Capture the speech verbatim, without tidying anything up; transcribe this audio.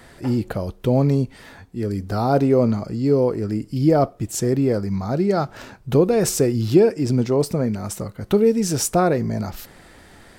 I kao Toni ili Dario na Io ili Ia, Pizzerija ili Marija, dodaje se J između osnova i nastavka. To vrijedi za stara imena.